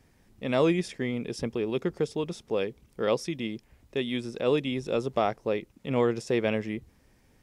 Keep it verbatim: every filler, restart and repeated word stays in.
An L E D screen is simply a liquid crystal display, or L C D, that uses L E Ds as a backlight in order to save energy.